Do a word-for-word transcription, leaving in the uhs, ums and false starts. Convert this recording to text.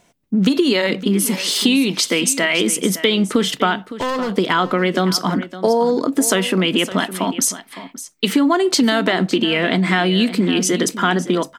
Video is huge these days. It's being pushed by all of the algorithms on all of the social media platforms. If you're wanting to know about video and how you can use it as part of your